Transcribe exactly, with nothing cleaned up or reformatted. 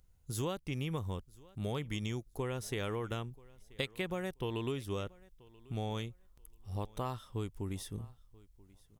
যোৱা তিনি মাহত মই বিনিয়োগ কৰা শ্বেয়াৰৰ দাম একেবাৰে তললৈ যোৱাত মই হতাশ হৈ পৰিছোঁ।